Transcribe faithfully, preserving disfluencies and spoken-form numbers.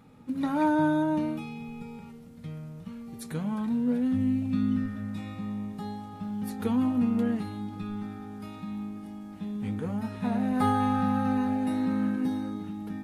Tonight, it's gonna rain. It's gonna rain. You're gonna have to